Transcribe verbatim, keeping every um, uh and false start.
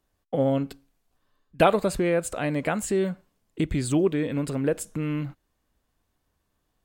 Und dadurch, dass wir jetzt eine ganze Episode in unserem letzten